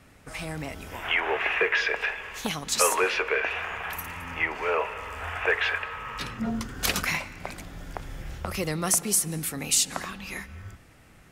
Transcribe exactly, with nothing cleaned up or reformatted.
Repair manual. You will fix it. Yeah, I'll just... Elizabeth, you will fix it. Okay. Okay, there must be some information around here.